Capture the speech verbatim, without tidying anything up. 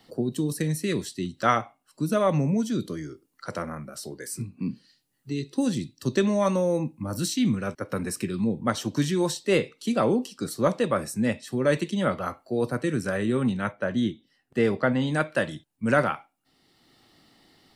校長先生をしていた福沢桃十という方なんだそうです。うんうん、で、当時とてもあの貧しい村だったんですけれども、まあ植樹をして木が大きく育てばですね、将来的には学校を建てる材料になったり、でお金になったり、村が